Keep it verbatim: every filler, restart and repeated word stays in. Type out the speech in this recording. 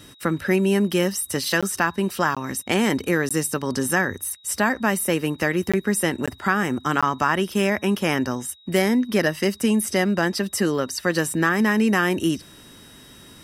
From premium gifts to show-stopping flowers and irresistible desserts, start by saving thirty-three percent with Prime on all body care and candles. Then get a fifteen-stem bunch of tulips for just nine ninety-nine each.